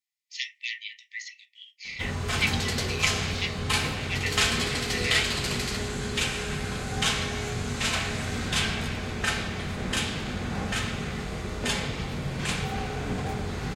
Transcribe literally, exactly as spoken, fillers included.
สามวันเนี่ยต้องไปสิงคโปร์ในคนเรียนวันนั้นอะไร